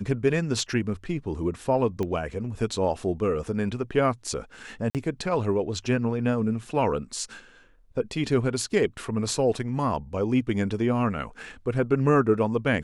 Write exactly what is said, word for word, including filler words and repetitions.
had been in the stream of people who had followed the wagon with its awful burthen into the piazza, and he could tell her what was generally known in Florence, that Tito had escaped from an assaulting mob by leaping into the Arno, but had been murdered on the bank